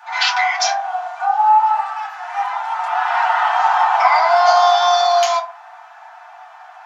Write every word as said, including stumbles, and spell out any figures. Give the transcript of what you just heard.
gespielt.